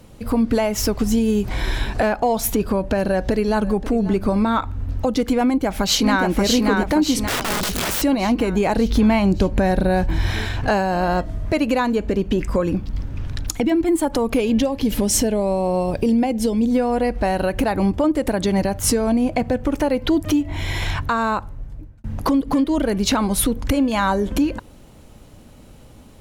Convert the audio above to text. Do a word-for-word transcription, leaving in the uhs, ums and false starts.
complesso, così eh, ostico per, per il largo pubblico, ma oggettivamente affascinante, ricco di tanti spunti e anche di arricchimento per, eh, per i grandi e per i piccoli. Abbiamo pensato che i giochi fossero il mezzo migliore per creare un ponte tra generazioni e per portare tutti a con- condurre, diciamo, su temi alti